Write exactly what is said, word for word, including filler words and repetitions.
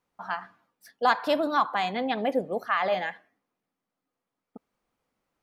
นะคะล็อตที่เพิ่งออกไปนั่นยังไม่ถึงลูกค้าเลยนะ